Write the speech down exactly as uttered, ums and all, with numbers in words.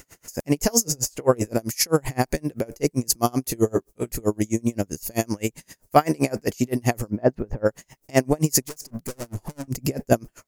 And he tells us a story that I'm sure happened about taking his mom to a, to a reunion of his family, finding out that she didn't have her meds with her, and when he suggested going home to get them,